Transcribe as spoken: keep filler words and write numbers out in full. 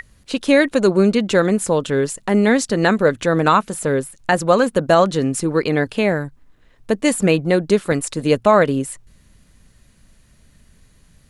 She cared for the wounded German soldiers and nursed a number of German officers, as well as the Belgians who were in her care. But this made no difference to the authorities.